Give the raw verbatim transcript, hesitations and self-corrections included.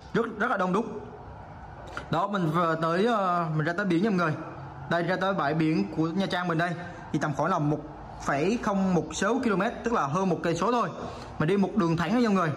rất rất là đông đúc. Đó, mình tới mình ra tới biển nha mọi người. Đây, ra tới bãi biển của Nha Trang mình đây thì tầm khoảng là một phẩy không một số km, tức là hơn một cây số thôi, mà đi một đường thẳng đó nha mọi người.